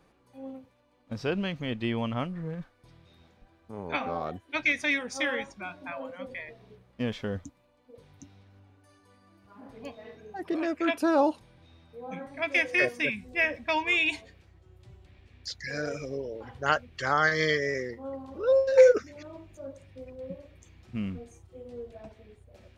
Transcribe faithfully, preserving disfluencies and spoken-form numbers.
I said make me a D one hundred. Oh, oh god. Okay, so you were serious about that one, okay. Yeah, sure. I can never okay. tell. Okay, fifty. Yeah, go me. Let's go. Not dying. Hmm.